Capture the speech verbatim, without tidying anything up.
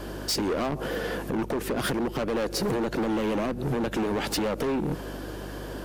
سيئة. نقول في آخر المقابلات هناك من لا يلعب، هناك اللي هو احتياطي.